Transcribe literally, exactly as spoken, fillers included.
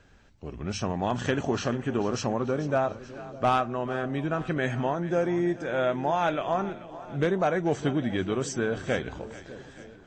قربون شما. ما هم خیلی خوشحالیم که دوباره شما رو داریم در برنامه. میدونم که مهمان دارید. ما الان بریم برای گفتگو دیگه، درسته؟ خیلی خوب.